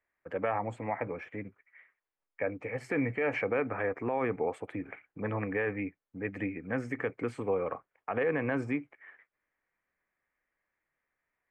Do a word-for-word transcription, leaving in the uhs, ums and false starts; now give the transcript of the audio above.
بتابعها موسم واحد وعشرين. كان تحس ان فيها شباب هيطلعوا يبقوا اساطير، منهم جافي بدري. الناس دي كانت لسه صغيره. حاليا الناس دي